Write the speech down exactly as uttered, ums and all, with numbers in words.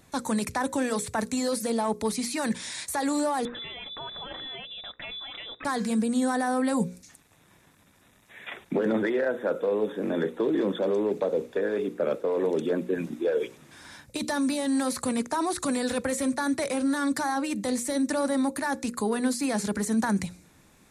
A conectar con los partidos de la oposición. Saludo al... Bienvenido a la W. Buenos días a todos en el estudio. Un saludo para ustedes y para todos los oyentes en el día de hoy. Y también nos conectamos con el representante Hernán Cadavid del Centro Democrático. Buenos días, representante.